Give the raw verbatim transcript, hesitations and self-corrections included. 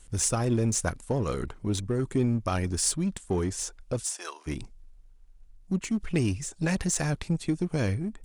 The silence that followed was broken by the sweet voice of Sylvie. "Would you please let us out into the road?"